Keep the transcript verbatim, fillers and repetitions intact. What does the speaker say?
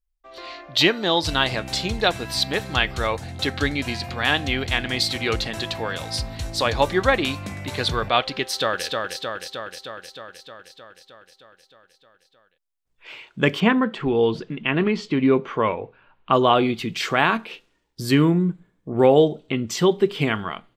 Jim Mills and I have teamed up with Smith Micro to bring you these brand new Anime Studio ten tutorials. So I hope you're ready, because we're about to get started. Started, started, started, started, started, started, started, started, started, started, started, started. The camera tools in Anime Studio Pro allow you to track, zoom, roll, and tilt the camera